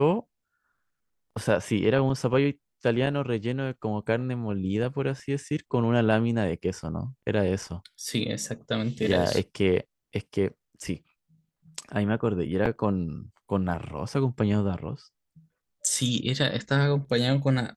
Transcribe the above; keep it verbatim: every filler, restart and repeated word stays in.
O, o sea, sí, era como un zapallo italiano relleno de como carne molida, por así decir, con una lámina de queso, ¿no? Era eso. Sí, exactamente era Ya, eso. es que, es que, sí, ahí me acordé, y era con, con arroz, acompañado de arroz. Sí, era, estaba acompañado con, a-